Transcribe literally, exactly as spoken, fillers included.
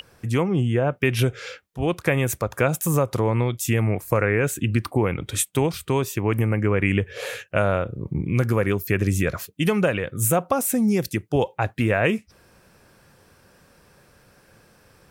Идем, и я, опять же, под конец подкаста затрону тему эф эр эс и биткоина, то есть то, что сегодня наговорили, э, наговорил Федрезерв. Идем далее. Запасы нефти по эй пи ай